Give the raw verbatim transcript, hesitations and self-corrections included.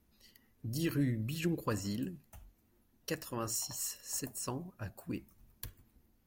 dix rue Bijon Croisil, quatre-vingt-six, sept cents à Coué